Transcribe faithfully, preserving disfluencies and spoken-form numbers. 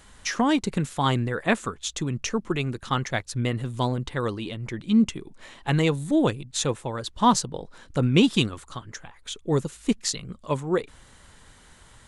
try to confine their efforts to interpreting the contracts men have voluntarily entered into, and they avoid, so far as possible, the making of contracts or the fixing of rates.